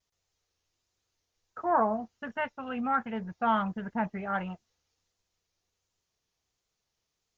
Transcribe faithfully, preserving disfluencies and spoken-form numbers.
Coral successfully marketed the song to the country audience.